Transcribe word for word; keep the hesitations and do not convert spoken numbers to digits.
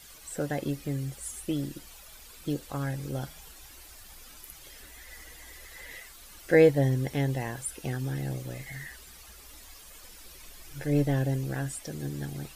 so that you can see you are loved. Breathe in and ask, am I aware? Breathe out and rest in the knowing.